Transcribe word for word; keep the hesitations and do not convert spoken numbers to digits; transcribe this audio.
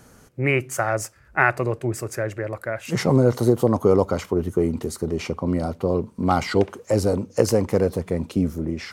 négyszáz átadott új szociális bérlakás. És amellett azért vannak olyan lakáspolitikai intézkedések, ami által mások ezen, ezen kereteken kívül is